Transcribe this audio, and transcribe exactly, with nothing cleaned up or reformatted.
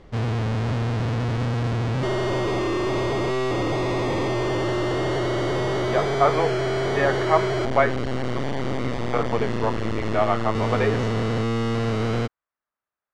Ja, also der Kampf, wobei ich vor dem Rocky gegen Lara Kampf, aber der ist